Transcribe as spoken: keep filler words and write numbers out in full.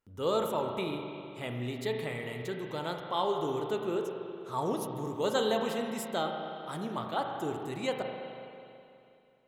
दर फावटी हॅम्लीच्या खेळण्यांच्या दुकानांत पावल दवरतकच हांवूच भुरगो जाल्ल्याभशेन दिसतां आनी म्हाका तरतरी येता.